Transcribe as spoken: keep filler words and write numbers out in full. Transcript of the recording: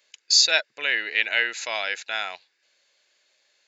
Set blue in oh five now.